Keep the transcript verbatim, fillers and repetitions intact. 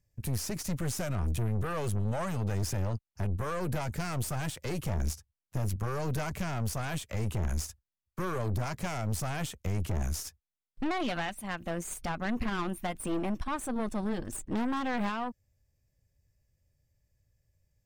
to sixty percent off during Burrow's Memorial Day sale at burrow.com slash ACAST. That's burrow.com slash ACAST. burrow.com slash ACAST. Many of us have those stubborn pounds that seem impossible to lose, no matter how